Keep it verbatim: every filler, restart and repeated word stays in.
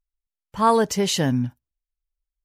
Politician.